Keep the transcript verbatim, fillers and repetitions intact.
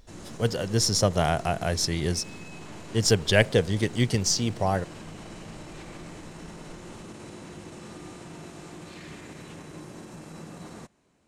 What this is something I, I, I see is it's objective. You can you can see progress.